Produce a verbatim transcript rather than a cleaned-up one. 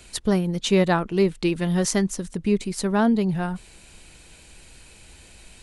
It's plain that she had outlived even her sense of the beauty surrounding her.